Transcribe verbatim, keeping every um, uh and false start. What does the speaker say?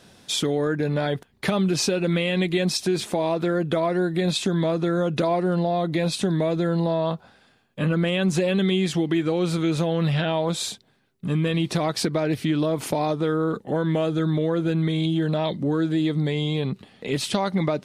sword, and I've come to set a man against his father, a daughter against her mother, a daughter-in-law against her mother-in-law, and a man's enemies will be those of his own house. And then he talks about if you love father or mother more than me, you're not worthy of me. And it's talking about